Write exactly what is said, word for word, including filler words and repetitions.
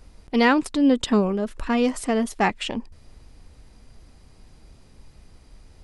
announced in a tone of pious satisfaction.